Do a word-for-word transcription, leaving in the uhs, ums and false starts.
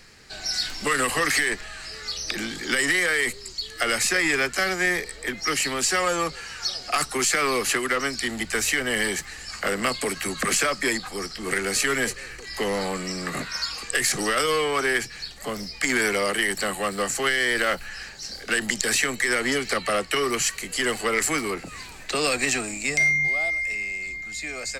Bueno, Jorge, la idea es a las seis de la tarde, el próximo sábado. Has cruzado seguramente invitaciones, además por tu prosapia y por tus relaciones con exjugadores, con pibes de la Barriga que están jugando afuera. La invitación queda abierta para todos los que quieran jugar al fútbol. Todos aquellos que quieran jugar, eh, inclusive va a ser